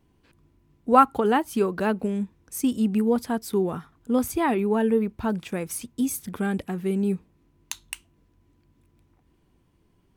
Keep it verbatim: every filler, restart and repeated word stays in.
Wakọ̀ láti Ọ̀gágun sí ibi Water Tower lọ sí àríwá lórí Park Drive sí East Grand Avenue.